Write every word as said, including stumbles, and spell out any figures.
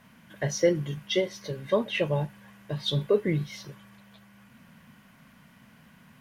à celle de Jeste Ventura par son populisme.